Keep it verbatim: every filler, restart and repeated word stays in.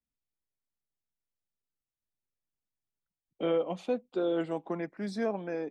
Euh, en fait, euh, j'en connais plusieurs, mais